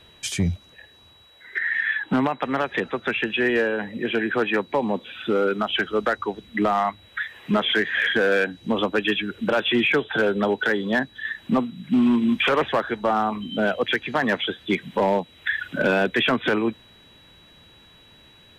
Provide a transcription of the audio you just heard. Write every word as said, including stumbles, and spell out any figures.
No ma pan rację. To, co się dzieje, jeżeli chodzi o pomoc e, naszych rodaków dla naszych, e, można powiedzieć, braci i sióstr na Ukrainie, no m, przerosła chyba e, oczekiwania wszystkich, bo e, tysiące ludzi